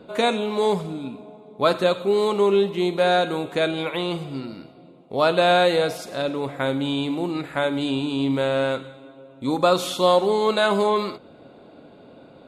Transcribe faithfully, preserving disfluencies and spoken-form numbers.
كالمهل وتكون الجبال كالعهن ولا يسأل حميم حميما يبصرونهم